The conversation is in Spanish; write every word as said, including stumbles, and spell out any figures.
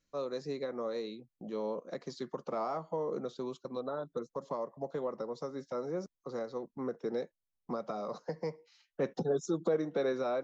madurez y diga, no, hey, yo aquí estoy por trabajo, no estoy buscando nada, entonces por favor como que guardemos esas distancias, o sea, eso me tiene matado, me tiene súper interesada